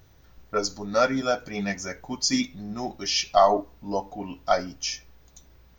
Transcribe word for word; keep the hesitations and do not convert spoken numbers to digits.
Răzbunările prin execuții nu își au locul aici.